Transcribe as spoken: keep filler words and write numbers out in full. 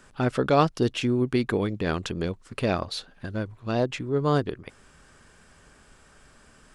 I forgot that you would be going down to milk the cows, and I'm glad you reminded me.